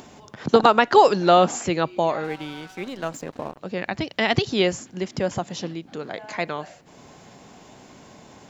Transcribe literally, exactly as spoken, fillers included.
No, but Michael loves Singapore already. He really loves Singapore. Okay, I think I think he has lived here sufficiently to like kind of